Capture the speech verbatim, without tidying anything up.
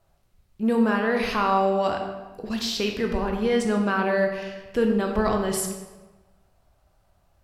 no matter how, what shape your body is, no matter the number on this